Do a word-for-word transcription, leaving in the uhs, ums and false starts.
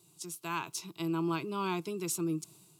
just that. And I'm like, no, I think there's something